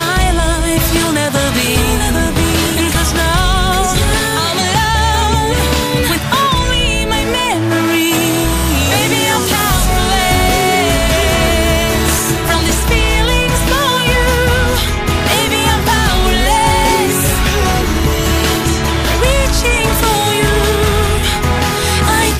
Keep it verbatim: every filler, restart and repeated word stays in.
my life you'll never be, never be. Cause now I'm alone with only my memories. Baby, I'm powerless from these feelings for you. Baby, I'm powerless, reaching for you. I